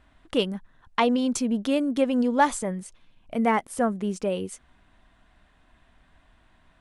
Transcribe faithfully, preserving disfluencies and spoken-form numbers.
I mean to begin giving you lessons in that some of these days.